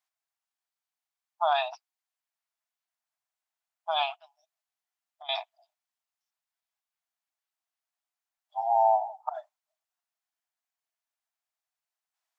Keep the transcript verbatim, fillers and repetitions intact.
はい。はい。はい。ああ、はい。